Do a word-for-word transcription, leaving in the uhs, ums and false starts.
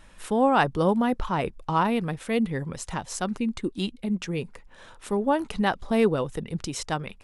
Before I blow my pipe, I and my friend here must have something to eat and drink, for one cannot play well with an empty stomach.